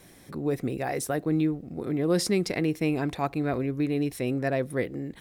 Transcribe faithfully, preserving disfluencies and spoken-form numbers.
with me, guys. Like when you when you're listening to anything I'm talking about, when you read anything that I've written,